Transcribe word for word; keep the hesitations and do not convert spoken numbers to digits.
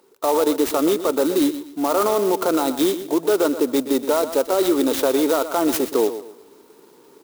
ಅವರಿಗೆ ಸಮೀಪದಲ್ಲಿ ಮರಣೋನ್ಮುಖನಾಗಿ ಗುಡ್ಡದಂತೆ ಬಿದ್ದಿದ್ದ ಜಟಾಯುವಿನ ಶರೀರ ಕಾಣಿಸಿತು.